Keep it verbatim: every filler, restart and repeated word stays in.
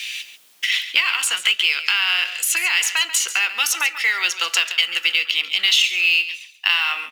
Yeah, awesome. Thank you. Uh, so yeah, I spent uh, most of my career was built up in the video game industry. Um,